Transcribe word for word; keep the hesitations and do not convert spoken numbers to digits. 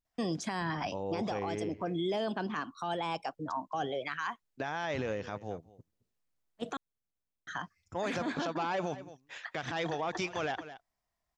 อืมใช่โองั้นเค เดี๋ยวออยจะเป็นคนเริ่มคำถามข้อแรกกับคุณอ๋องก่อนเลยนะคะได้เลยครับผมไม่ต้องค่ะ โอ้ยสบสบายผมกับใครผมเอาจริงหมดแหละ